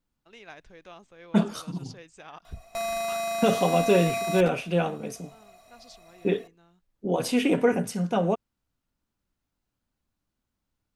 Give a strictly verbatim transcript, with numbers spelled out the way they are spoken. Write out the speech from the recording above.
力来推断，所以我觉得是睡觉。好吧，对，你说对了，是这样的，没错。嗯，那是什么原对，因呢？我其实也不是很清楚，但我